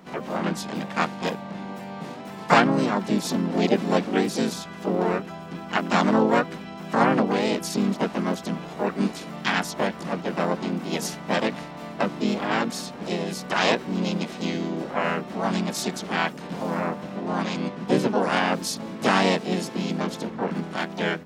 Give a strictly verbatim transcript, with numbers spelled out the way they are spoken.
performance in the cockpit. Finally, I'll do some weighted leg raises for abdominal work. Far and away, it seems like the most important aspect of developing the aesthetic of the abs is diet, meaning if you are running a six-pack or running visible abs, diet is the most important factor.